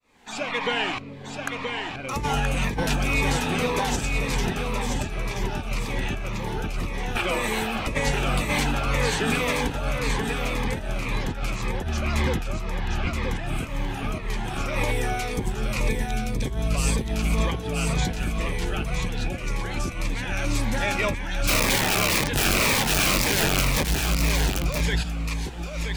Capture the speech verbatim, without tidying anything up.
Second base. Second base. And he'll